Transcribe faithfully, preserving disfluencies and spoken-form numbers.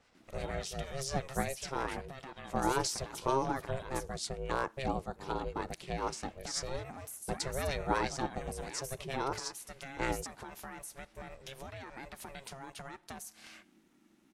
It is a great time for us to call our group members to not be overcome by the chaos that we see, but to really rise up in the midst of the chaos and